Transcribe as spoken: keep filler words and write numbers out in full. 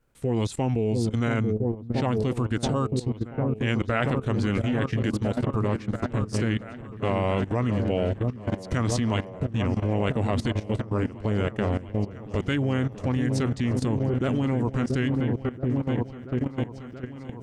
for those fumbles, and then Sean Clifford gets hurt, and the backup comes in, and he actually gets most of the production for Penn State uh, running the ball. It kind of seemed like, you know, more like Ohio State wasn't ready to play that guy. But they win twenty-eight seventeen, so that win over Penn State.